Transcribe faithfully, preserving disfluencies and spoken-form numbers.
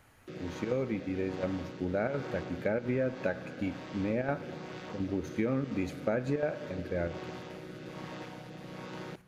Tensió, rigidesa muscular, taquicàrdia, taquipnea, convulsions, disfàgia, entre altres.